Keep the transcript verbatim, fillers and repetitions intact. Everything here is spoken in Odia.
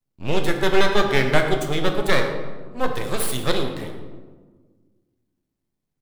ମୁଁ ଯେତେବେଳେ ଏକ ଗେଣ୍ଡାକୁ ଛୁଇଁବାକୁ ଯାଏ ମୋ ଦେହ ଶିହରି ଉଠେ।